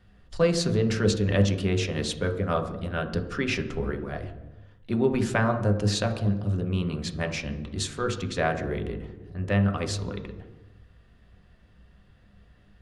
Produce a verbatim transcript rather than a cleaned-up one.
Place of interest in education is spoken of in a depreciatory way. It will be found that the second of the meanings mentioned is first exaggerated and then isolated.